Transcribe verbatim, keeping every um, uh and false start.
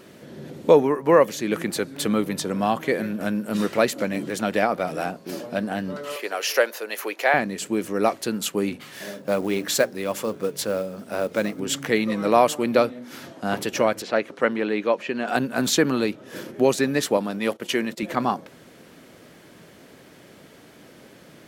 Well, we're, we're obviously looking to, to move into the market and, and, and replace Bennett. There's no doubt about that, and and you know strengthen if we can. It's with reluctance we uh, we accept the offer, but uh, uh, Bennett was keen in the last window uh, to try to take a Premier League option, and, and similarly was in this one when the opportunity come up.